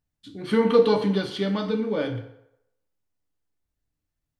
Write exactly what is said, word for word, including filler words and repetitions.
Um filme que eu tô a fim de assistir é Madame Web.